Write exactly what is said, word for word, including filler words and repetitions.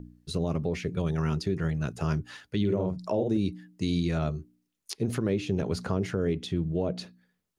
There's a lot of bullshit going around too during that time. But you know, all the the um, information that was contrary to what